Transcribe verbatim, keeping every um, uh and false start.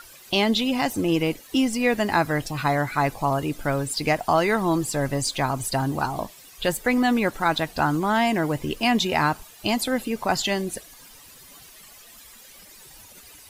Angie has made it easier than ever to hire high-quality pros to get all your home service jobs done well. Just bring them your project online or with the Angie app, answer a few questions,